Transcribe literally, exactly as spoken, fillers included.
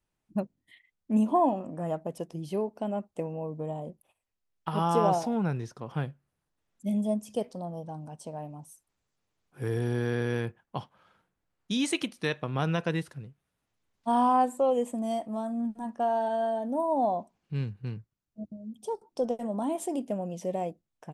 日本がやっぱりちょっと異常かなって思うぐらい、こっちああ、はそうなんですか。はい。全然チケットの値段が違います。へえ。あ、いい席って言ったらやっぱ真ん中ですかね。ああ、そうですね。真ん中の、うんうん。うんちょっとでも前すぎても見づらいか